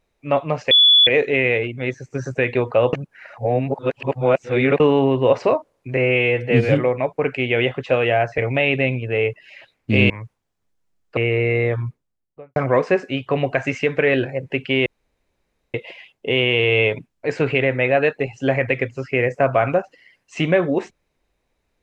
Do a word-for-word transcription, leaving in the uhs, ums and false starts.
no, no sé, eh, y me dices tú si estoy equivocado, o un poco como soy dudoso de, de Ujú, verlo, ¿no? Porque yo había escuchado ya Iron Maiden y de mm, eh, eh, Guns N' Roses, y como casi siempre la gente que eh, sugiere Megadeth es la gente que sugiere estas bandas. Sí me gusta,